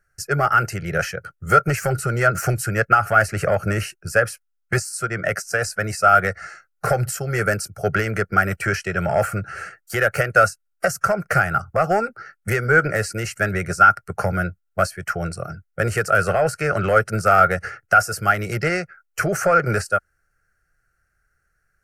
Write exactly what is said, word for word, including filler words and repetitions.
ist immer Anti-Leadership. Wird nicht funktionieren, funktioniert nachweislich auch nicht. Selbst bis zu dem Exzess, wenn ich sage, komm zu mir, wenn es ein Problem gibt, meine Tür steht immer offen. Jeder kennt das. Es kommt keiner. Warum? Wir mögen es nicht, wenn wir gesagt bekommen, was wir tun sollen. Wenn ich jetzt also rausgehe und Leuten sage, das ist meine Idee, tu Folgendes da.